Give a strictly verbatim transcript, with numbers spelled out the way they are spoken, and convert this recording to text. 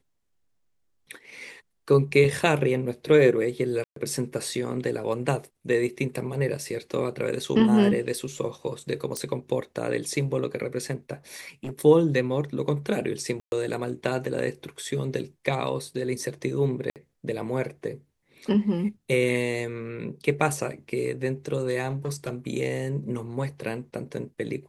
Con que Harry es nuestro héroe y es la representación de la bondad de distintas maneras, ¿cierto? A través de su Ujú. madre, de sus ojos, de cómo se comporta, del símbolo que representa. Y Voldemort, lo contrario, el símbolo de la maldad, de la destrucción, del caos, de la incertidumbre, de la muerte. Ujú. Em, ¿qué pasa? Que dentro de ambos también nos muestran, tanto en películas